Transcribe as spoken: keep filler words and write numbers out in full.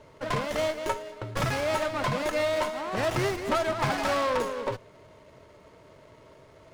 घेरे घेरे हेदी छोर मालो